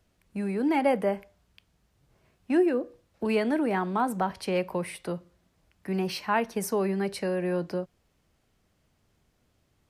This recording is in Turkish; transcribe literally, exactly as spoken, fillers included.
Yuyu nerede? Yuyu uyanır uyanmaz bahçeye koştu. Güneş herkesi oyuna çağırıyordu.